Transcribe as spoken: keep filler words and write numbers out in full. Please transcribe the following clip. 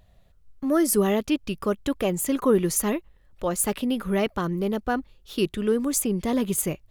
মই যোৱা ৰাতিৰ টিকটটো কেঞ্চেল কৰিলোঁ ছাৰ। পইচাখিনি ঘূৰাই পাম নে নাপাম সেইটো লৈ মোৰ চিন্তা লাগিছে।